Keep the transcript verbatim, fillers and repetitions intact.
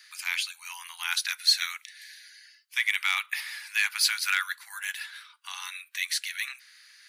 with Ashley Will in the last episode, thinking about the episodes that I recorded on Thanksgiving.